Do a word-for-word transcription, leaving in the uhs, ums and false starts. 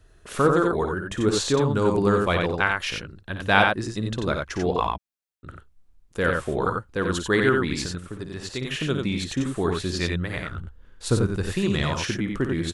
further ordered to a still nobler vital action, and that is intellectual opposition. Therefore, there was greater reason for the distinction of these two forces in man, so that the female should be produced